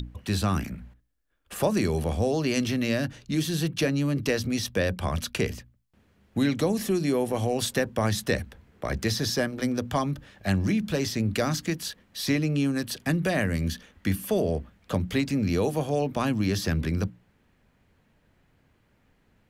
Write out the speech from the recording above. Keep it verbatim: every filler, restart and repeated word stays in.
design. For the overhaul, the engineer uses a genuine DESME spare parts kit. We'll go through the overhaul step by step by disassembling the pump and replacing gaskets, sealing units and bearings before completing the overhaul by reassembling the